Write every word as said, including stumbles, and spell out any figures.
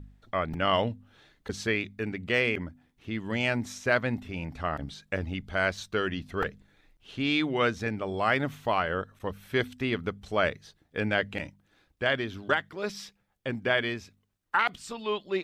Uh, no, because, see, in the game, he ran seventeen times, and he passed thirty-three. He was in the line of fire for fifty of the plays in that game. That is reckless, and that is absolutely